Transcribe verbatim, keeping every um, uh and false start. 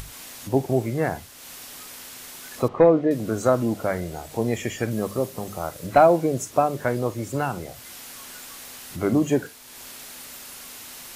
Bóg mówi nie. Ktokolwiek by zabił Kaina, poniesie siedmiokrotną karę. Dał więc Pan Kainowi znamię, by ludzie,